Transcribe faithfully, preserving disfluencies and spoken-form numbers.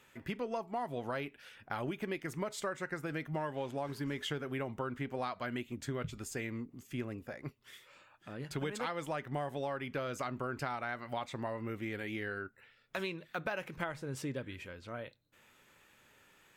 People love Marvel, right? Uh, we can make as much Star Trek as they make Marvel, as long as we make sure that we don't burn people out by making too much of the same feeling thing. Uh, yeah. To I which mean, I was like, Marvel already does. I'm burnt out. I haven't watched a Marvel movie in a year. I mean, a better comparison than C W shows, right?